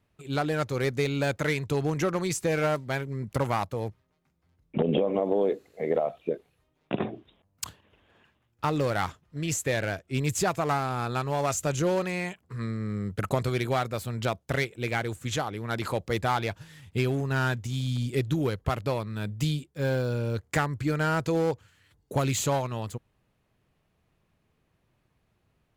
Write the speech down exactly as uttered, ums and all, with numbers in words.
l'allenatore del Trento. Buongiorno mister, ben trovato. Buongiorno a voi e grazie. Allora, mister, iniziata la, la nuova stagione, mh, per quanto vi riguarda sono già tre le gare ufficiali, una di Coppa Italia e una di e due, pardon, di eh, campionato. Quali sono insomma,